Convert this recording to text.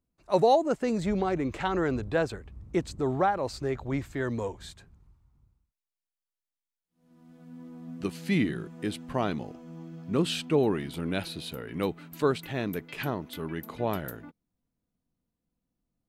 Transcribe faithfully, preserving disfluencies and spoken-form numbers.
Of all the things you might encounter in the desert, it's the rattlesnake we fear most. The fear is primal. No stories are necessary, no first-hand accounts are required.